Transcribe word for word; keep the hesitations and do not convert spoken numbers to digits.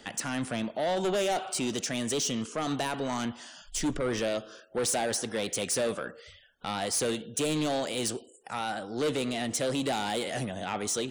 that time frame all the way up to the transition from Babylon to Persia, where Cyrus the Great takes over. Uh, so Daniel is uh, living until he died, obviously,